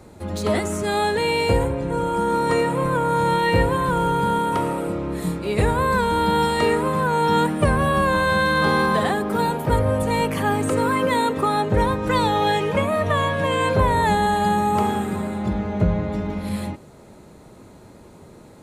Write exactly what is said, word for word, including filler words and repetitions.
Just only you, you, you, you, you, you แต่ความฝันที่เคยสวยงามความรักเราวันนี้มันเลือนลาง